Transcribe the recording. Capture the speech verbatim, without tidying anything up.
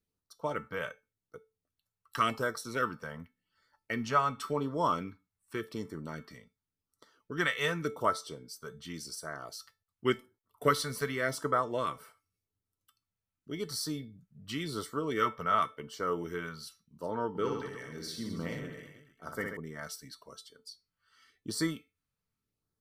It's quite a bit, but context is everything. And John twenty-one, fifteen through nineteen. We're going to end the questions that Jesus asked with questions that he asked about love. We get to see Jesus really open up and show his vulnerability and his humanity, I think, when he asks these questions. You see,